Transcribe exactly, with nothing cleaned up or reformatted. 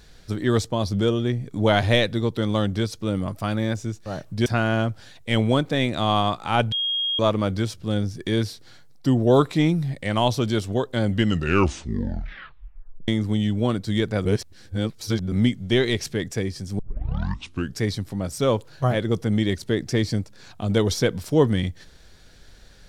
of irresponsibility where I had to go through and learn discipline in my finances, right. time. And one thing uh, I do a lot of my disciplines is through working and also just work and being in the Air Force. Things when you want it to, you have to have this to meet their expectations. Expectation for myself, right. I had to go through and meet expectations um, that were set before me.